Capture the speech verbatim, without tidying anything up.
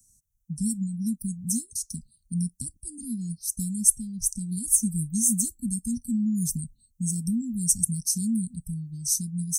Бедной глупой девочке она так понравилась, что она стала вставлять его везде, куда только можно, не задумываясь о значении этого волшебного